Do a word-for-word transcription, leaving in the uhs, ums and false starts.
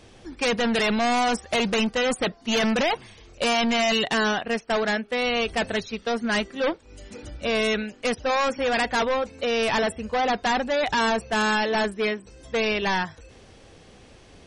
que tendremos el veinte de septiembre en el uh, restaurante Catrachitos Nightclub. Eh, esto se llevará a cabo eh, a las cinco de la tarde hasta las diez de la